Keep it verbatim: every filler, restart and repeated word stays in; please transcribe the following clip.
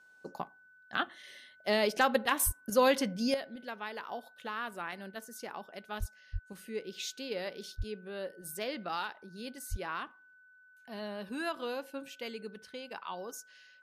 bekommen. Ja? Äh, ich glaube, das sollte dir mittlerweile auch klar sein. Und das ist ja auch etwas, wofür ich stehe. Ich gebe selber jedes Jahr äh, höhere fünfstellige Beträge aus